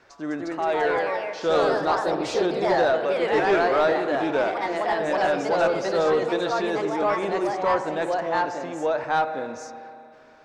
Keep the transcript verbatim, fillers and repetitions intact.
Through entire shows. Not saying we should do that, but we do, right? We do that. And one episode finishes, and you immediately start the next one to see what happens.